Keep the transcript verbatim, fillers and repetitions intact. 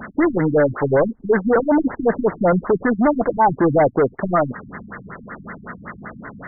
Speaking therefore, is the only special sense which is not active at this time.